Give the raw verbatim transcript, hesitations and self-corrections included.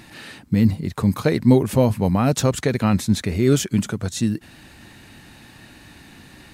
Men et konkret mål for, hvor meget topskattegrænsen skal hæves, ønsker partiet